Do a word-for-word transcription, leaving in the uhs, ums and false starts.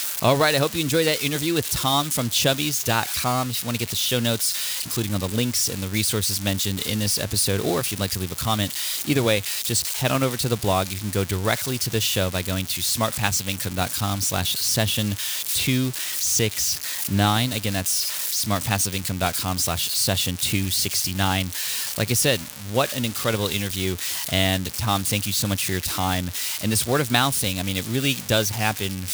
All right, I hope you enjoyed that interview with Tom from Chubbies dot com. If you want to get the show notes, including all the links and the resources mentioned in this episode, or if you'd like to leave a comment, either way, just head on over to the blog. You can go directly to the show by going to smart passive income dot com slash session two sixty-nine. Again, that's smart passive income dot com slash session two sixty-nine. Like I said, what an incredible interview. And Tom, thank you so much for your time. And this word of mouth thing, I mean, it really does happen